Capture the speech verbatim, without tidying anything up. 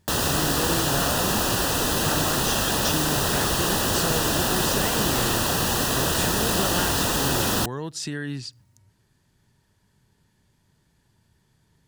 Series